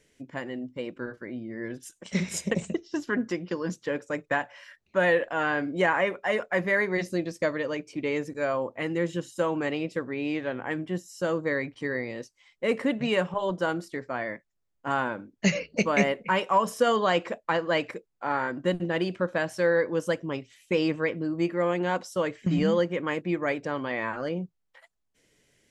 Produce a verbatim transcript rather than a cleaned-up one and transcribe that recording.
pen and paper for years. It's, it's just ridiculous jokes like that. But um, yeah, I, I I very recently discovered it like two days ago, and there's just so many to read, and I'm just so very curious. It could be a whole dumpster fire. Um, but I also like I like um The Nutty Professor was like my favorite movie growing up, so I feel mm-hmm. like it might be right down my alley.